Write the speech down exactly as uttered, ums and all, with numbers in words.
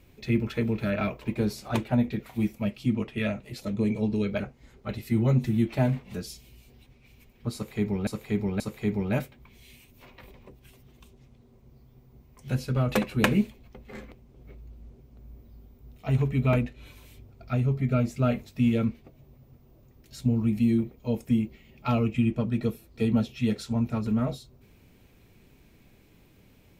table table tie out, because I connected with my keyboard here. It's not going all the way back, but if you want to, you can. There's lots of cable, lots of cable, lots of cable left. That's about it, really. I hope you guys, I hope you guys liked the um, small review of the R O G Republic of Gamers G X one thousand mouse.